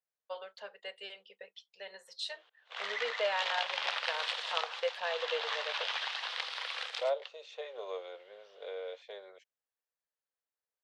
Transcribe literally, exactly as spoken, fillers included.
olur tabii dediğim gibi kitleniz için. Bunu bir değerlendirmek lazım tam detaylı verilere bakıp. Belki şey de olabilir. Biz e, şey de